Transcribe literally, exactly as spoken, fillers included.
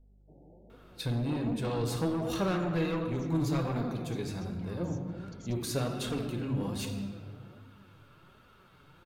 전님, 저 서울 화랑대역 육군사관학교 쪽에 사는데요. 육사 철길을 뭐 하십니까?